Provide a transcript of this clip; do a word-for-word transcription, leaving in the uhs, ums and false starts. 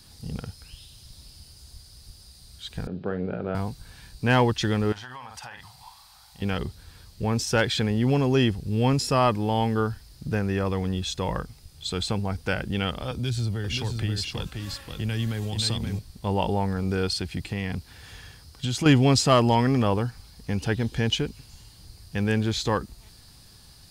you know, just kind of bring that out. Now what you're going to do is you're going to take, you know, one section, and you want to leave one side longer than the other when you start. So something like that. You know, uh, this is a very short piece, very short but, piece, but you know, you may want you know, something may... a lot longer than this if you can. But just leave one side longer than another, and take and pinch it, and then just start